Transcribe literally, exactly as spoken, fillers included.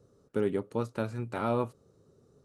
pero yo puedo estar sentado